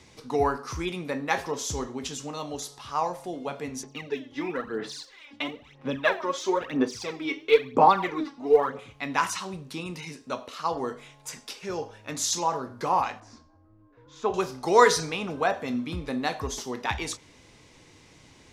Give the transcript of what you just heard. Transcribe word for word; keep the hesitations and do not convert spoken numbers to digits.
Gorr creating the Necrosword, which is one of the most powerful weapons in the universe. And the Necrosword and the symbiote, it bonded with Gorr, and that's how he gained his the power to kill and slaughter gods. So with Gorr's main weapon being the Necrosword, that is